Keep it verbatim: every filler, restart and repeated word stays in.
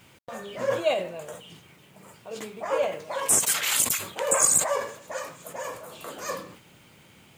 മിടുക്കിയായിരുന്നു അത് മിടുക്കിയായിരുന്നു